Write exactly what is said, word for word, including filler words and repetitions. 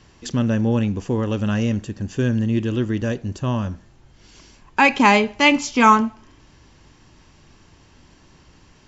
next Monday morning before eleven a m to confirm the new delivery date and time. Okay, thanks, John.